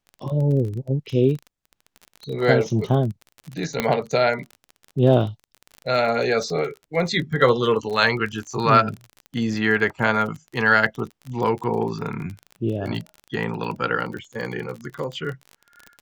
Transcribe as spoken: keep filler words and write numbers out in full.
Oh, okay. So quite some time. Decent amount of time. Yeah. Uh, yeah, so once you pick up a little of the language, it's a lot mm. easier to kind of interact with locals and, yeah. and you gain a little better understanding of the culture.